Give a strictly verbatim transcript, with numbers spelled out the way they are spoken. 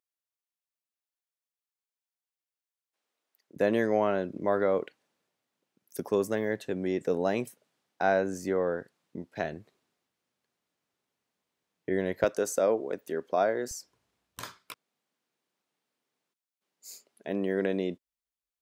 Then you're going to mark out the clotheslinger to be the length as your pen. You're going to cut this out with your pliers, and you're going to need